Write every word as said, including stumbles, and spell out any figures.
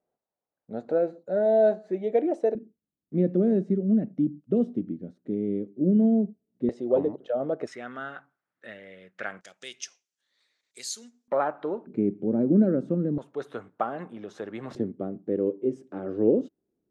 Nuestras, ah, se llegaría a ser Mira, te voy a decir una tip dos típicas, que uno que es igual de Ujú. Cochabamba, que se llama, eh, trancapecho. Es un plato que por alguna razón le hemos puesto en pan y lo servimos en pan, pero es arroz